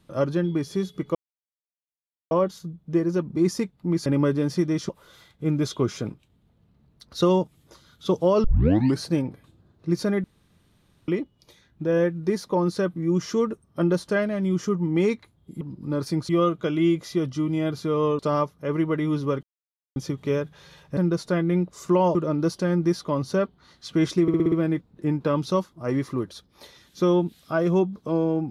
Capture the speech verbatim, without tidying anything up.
urgent basis because there is a basic miss and emergency they show in this question. So, so all listening, listen it that this concept you should understand and you should make nursing, your colleagues, your juniors, your staff, everybody who is working in intensive care, understanding flaw should understand this concept, especially when it in terms of I V fluids. So I hope um,